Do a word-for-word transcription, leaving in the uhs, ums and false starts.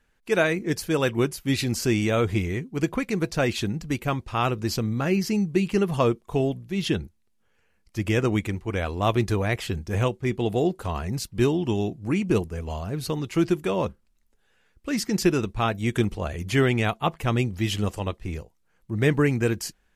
G'day, it's Phil Edwards, Vision C E O here, with a quick invitation to become part of this amazing beacon of hope called Vision. Together we can put our love into action to help people of all kinds build or rebuild their lives on the truth of God. Please consider the part you can play during our upcoming Vision-a-thon appeal, remembering that it's